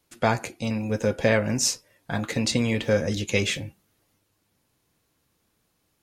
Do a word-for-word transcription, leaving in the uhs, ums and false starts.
back in with her parents and continued her education.